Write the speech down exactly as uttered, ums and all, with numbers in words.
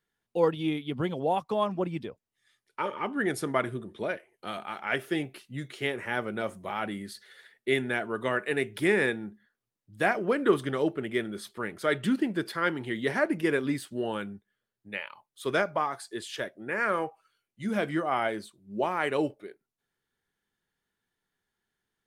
or do you you bring a walk-on? What do you do? I'm bringing somebody who can play. Uh, I think you can't have enough bodies in that regard. And again, that window is going to open again in the spring. So I do think the timing here, you had to get at least one now. So that box is checked. Now you have your eyes wide open